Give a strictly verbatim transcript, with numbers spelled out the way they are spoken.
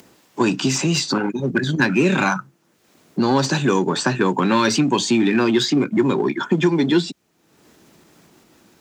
Oye, ¿qué es esto, amigo? Parece una guerra. No, estás loco, estás loco. No, es imposible. No, yo sí me, yo me voy. Yo, me, yo sí